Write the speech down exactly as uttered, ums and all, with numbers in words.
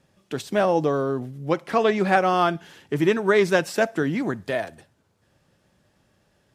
or smelled or what color you had on, if you didn't raise that scepter, you were dead.